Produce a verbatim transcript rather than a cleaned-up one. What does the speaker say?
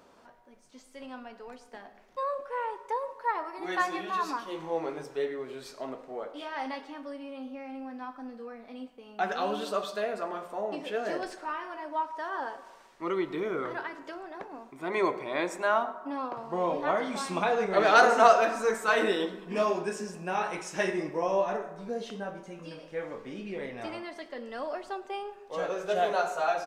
Like just sitting on my doorstep. Don't cry, don't cry. We're gonna Wait, find so your mama. Wait, so you just came home and this baby was just on the porch? Yeah, and I can't believe you didn't hear anyone knock on the door or anything. I, I was just upstairs on my phone, you, chilling. She was crying when I walked up. What do we do? I don't, I don't know. Does that mean we're parents now? No. Bro, why are you smiling right I mean, now? I don't know. This is exciting. No, this is not exciting, bro. I don't. You guys should not be taking care of a baby right now. Do you think there's like a note or something? Well, it's definitely not size.